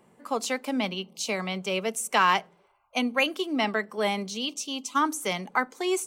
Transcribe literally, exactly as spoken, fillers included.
Culture Committee Chairman David Scott and Ranking Member Glenn G T Thompson are pleased